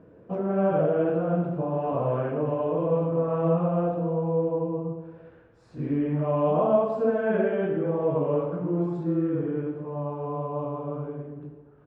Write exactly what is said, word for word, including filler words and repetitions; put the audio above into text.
red and final battle, sing of Savior crucified.